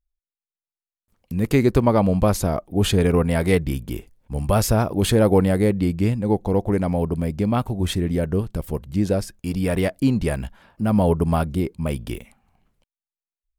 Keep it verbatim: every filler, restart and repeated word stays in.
Nĩkĩ gĩtũmaga Mombasa gũcererwo nĩ agendi aingĩ? Mombasa gũceragwo nĩ agendi aingĩ nĩ gũkorwo kũrĩ na maũndũ maingĩ ma kũgucĩrĩria andũ ta Fort Jesus, iria rĩa Indian na maũndũ mangĩ maingĩ.